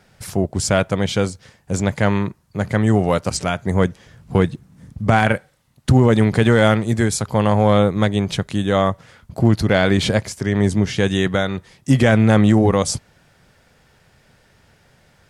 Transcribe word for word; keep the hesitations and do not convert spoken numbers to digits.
fókuszáltam, és ez, ez nekem, nekem jó volt azt látni, hogy, hogy bár túl vagyunk egy olyan időszakon, ahol megint csak így a kulturális extrémizmus jegyében igen, nem, jó, rossz